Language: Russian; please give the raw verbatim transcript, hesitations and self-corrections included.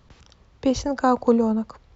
песенка акуленок